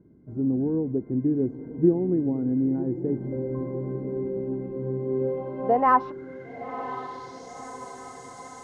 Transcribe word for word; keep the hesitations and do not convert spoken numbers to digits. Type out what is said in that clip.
in the world that can do this, the only one in the United States. The national